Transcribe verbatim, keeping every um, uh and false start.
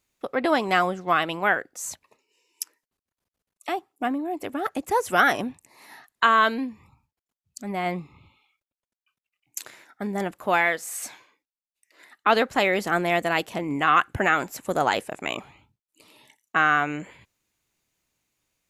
What we're doing now is rhyming words. Hey, rhyming words. It, it does rhyme. Um, and then, and then of course, other players on there that I cannot pronounce for the life of me. Um,